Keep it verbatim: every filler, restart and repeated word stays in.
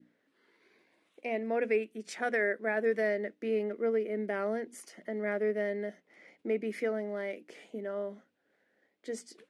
and motivate each other rather than being really imbalanced, and rather than maybe feeling like, you know, just